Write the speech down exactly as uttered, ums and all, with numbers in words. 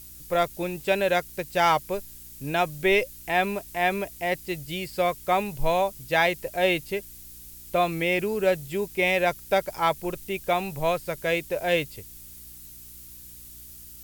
प्रकुञ्चन रक्तचाप नब्बे M M H G सँ कम भऽ जाइत अछि, तऽ मेरुरज्जुकेँ रक्तक आपूर्ति कम भऽ सकैत अछि।